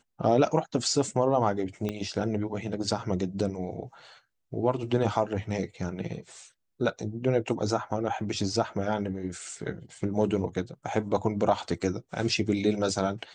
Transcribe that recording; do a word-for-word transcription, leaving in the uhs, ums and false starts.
آه لا، رحت في الصيف مرة ما عجبتنيش لأن بيبقى هناك زحمة جدا و... وبرضه الدنيا حر هناك يعني. لا الدنيا بتبقى زحمة، أنا ما بحبش الزحمة يعني في... في المدن وكده، بحب أكون براحتي كده، أمشي بالليل مثلا.